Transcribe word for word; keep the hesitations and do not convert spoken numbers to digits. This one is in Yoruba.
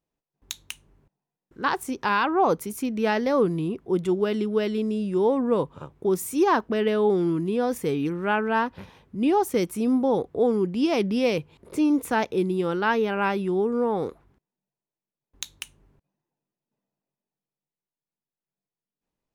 Láti àárọ̀ títí di alẹ́ òní, òjò wẹ́líwẹ́lí ni yóò rọ̀, kò sí àpẹẹrẹ oòrùn ní ọ̀sẹ̀ yìí rárá. Ní ọ̀sẹ̀ tí ń bọ̀, oòrùn díẹ̀díẹ̀ tí ń ta ènìyàn láyà yóò ràn.